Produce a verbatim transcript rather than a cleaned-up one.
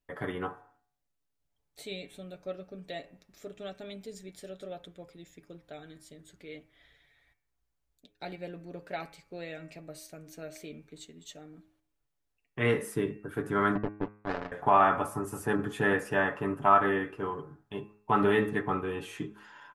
È carino. Sì, sono d'accordo con te. Fortunatamente in Svizzera ho trovato poche difficoltà, nel senso che a livello burocratico è anche abbastanza semplice, diciamo. Eh sì, effettivamente eh, qua è abbastanza semplice sia che entrare che e quando entri e quando esci.